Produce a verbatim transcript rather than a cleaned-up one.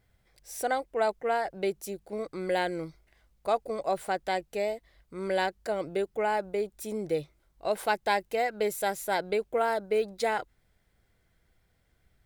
Srang kpla-kpla betikun mlanu kokun ofatake mlakan bekula betinde, ofatake besasa bekula beja.